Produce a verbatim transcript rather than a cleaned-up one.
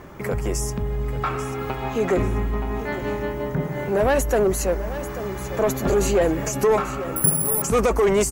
И как есть. Игорь, давай останемся просто друзьями. Что? Что такое не